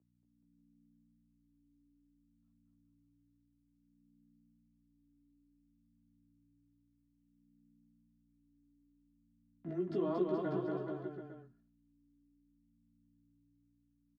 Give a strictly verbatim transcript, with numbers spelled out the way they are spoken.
Muito alto, cara.